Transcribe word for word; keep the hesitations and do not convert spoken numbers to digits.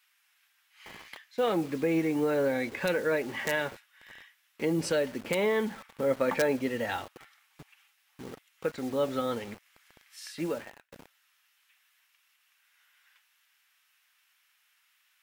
So I'm debating whether I cut it right in half inside the can, or if I try and get it out. I'm going to put some gloves on and see what happens.